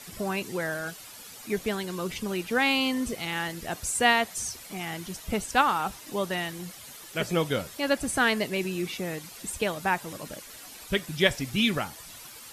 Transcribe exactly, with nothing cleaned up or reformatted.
point where you're feeling emotionally drained and upset and just pissed off, well then... That's no good. Yeah, that's a sign that maybe you should scale it back a little bit. Take the Jesse D route.